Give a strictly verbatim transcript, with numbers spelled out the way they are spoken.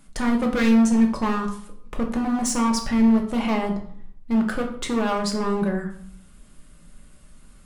Tie the brains in a cloth, put them in the saucepan with the head, and cook two hours longer.